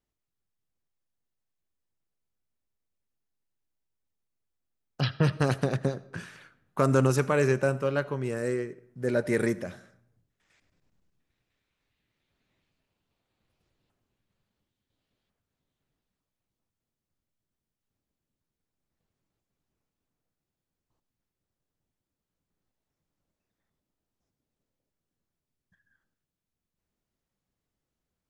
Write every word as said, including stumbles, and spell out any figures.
Cuando no se parece tanto a la comida de, de la tierrita.